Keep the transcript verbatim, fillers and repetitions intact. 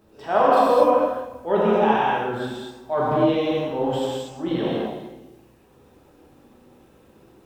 The townsfolk or the actors are being most real?